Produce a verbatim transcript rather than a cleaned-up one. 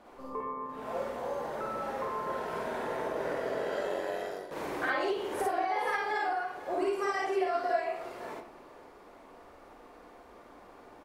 आणि सगळ्याला सांग ना गं, उगीच मला चिडवतोय.